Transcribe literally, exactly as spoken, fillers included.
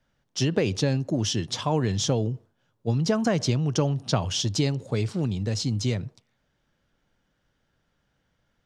指北针故事超人收，我们将在节目中找时间回复您的信件。